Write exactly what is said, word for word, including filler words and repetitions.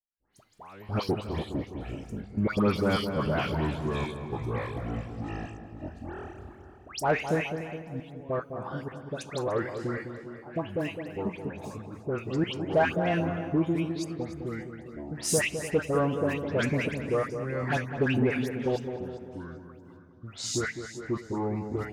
None of them are that I think you are one hundred percent right. I don't think there's really Batman movies that their own things. I think it's have been the